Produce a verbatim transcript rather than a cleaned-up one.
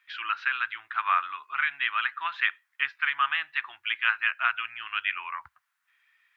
sulla sella di un cavallo rendeva le cose estremamente complicate ad ognuno di loro.